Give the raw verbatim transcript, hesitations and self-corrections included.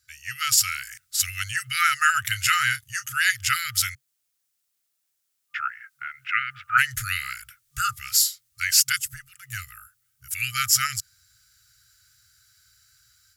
the U S A. So when you buy American Giant, you create jobs in country, and jobs bring pride, purpose. They stitch people together. If all that sounds